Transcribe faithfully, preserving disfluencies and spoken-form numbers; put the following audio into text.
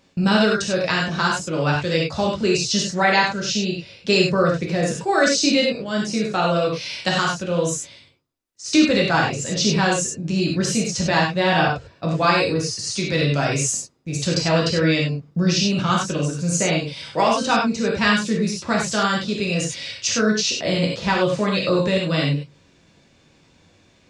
mother took at the hospital after they called police just right after she gave birth, because, of course, she didn't want to follow the hospital's stupid advice. And she has the receipts to back that up of why it was stupid advice. These totalitarian regime hospitals, it's insane. We're also talking to a pastor who's pressed on keeping his church in California open when